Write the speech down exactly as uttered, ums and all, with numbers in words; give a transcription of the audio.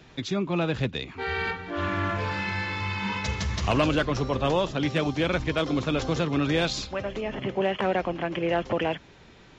Conexión con la D G T. Hablamos ya con su portavoz, Alicia Gutiérrez. ¿Qué tal? ¿Cómo están las cosas? Buenos días. Buenos días. Se circula a esta hora con tranquilidad por las